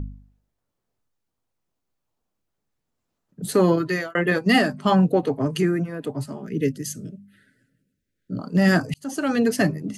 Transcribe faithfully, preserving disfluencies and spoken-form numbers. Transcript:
そう。で、あれだよね。パン粉とか牛乳とかさ、入れてさ。まあね、ひたすらめんどくさいねんで